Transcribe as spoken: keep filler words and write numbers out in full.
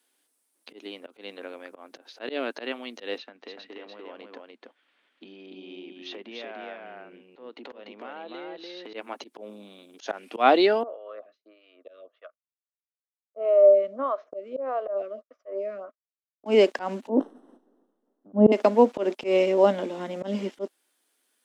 Qué lindo, qué lindo lo que me contas. Estaría, estaría muy interesante, sería muy bonito. Muy bonito. Y sería, sería todo tipo de animales, animales, sería más tipo un santuario o es así de adopción. Eh, no, sería, la verdad es que sería muy de campo, muy de campo porque, bueno, los animales disfrutan